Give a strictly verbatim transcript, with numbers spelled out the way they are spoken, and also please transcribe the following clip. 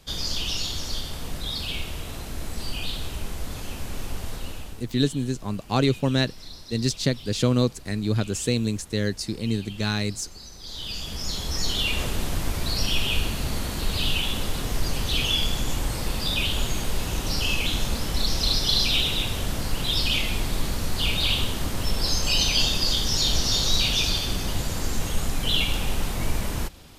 If you're listening to this on the audio format, then just check the show notes and you'll have the same links there to any of the guides.